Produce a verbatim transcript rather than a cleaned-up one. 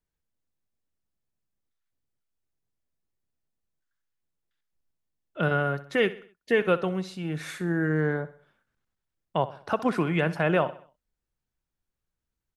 呃，这这个东西是，哦，它不属于原材料。